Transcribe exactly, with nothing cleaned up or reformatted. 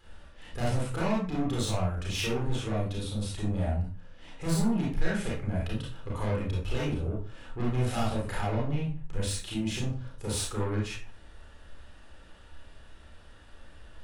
that if God do desire to show his righteousness to men, his only perfect method, according to Plato, will be that of calumny, persecution, the scourge,